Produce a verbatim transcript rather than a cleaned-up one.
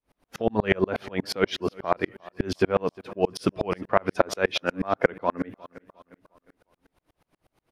formerly a left-wing socialist party, it has developed towards supporting privatization and market economy.